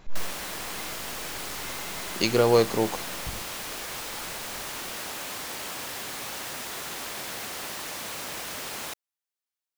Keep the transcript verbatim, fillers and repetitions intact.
игровой круг.